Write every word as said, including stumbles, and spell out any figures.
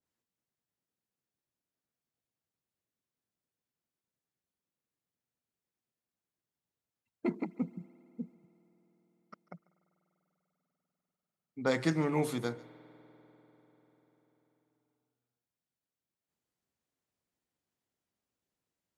ده اكيد منوفي ده.